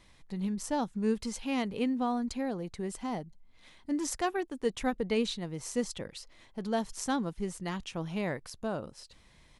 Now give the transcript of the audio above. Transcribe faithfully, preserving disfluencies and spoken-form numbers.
and himself moved his hand involuntarily to his head, and discovered that the trepidation of his sisters had left some of his natural hair exposed.